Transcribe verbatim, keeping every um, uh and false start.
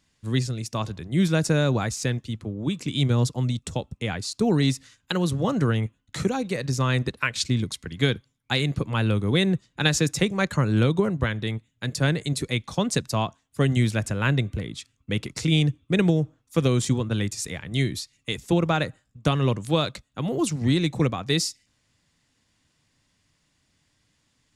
I've recently started a newsletter where I send people weekly emails on the top A I stories, and I was wondering, could I get a design that actually looks pretty good? I input my logo in, and I said, take my current logo and branding and turn it into a concept art for a newsletter landing page. Make it clean, minimal, for those who want the latest A I news. It thought about it, done a lot of work, and what was really cool about this